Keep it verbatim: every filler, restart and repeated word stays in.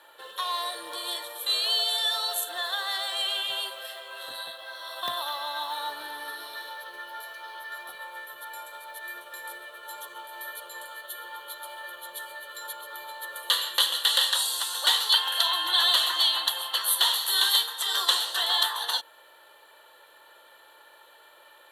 And it feels like home. When you call my name, it's like a little prayer.